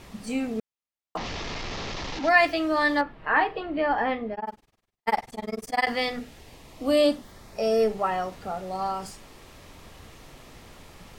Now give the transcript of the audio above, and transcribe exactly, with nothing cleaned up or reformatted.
do where I think they'll end up. I think they'll end up at ten and seven with a wild card loss.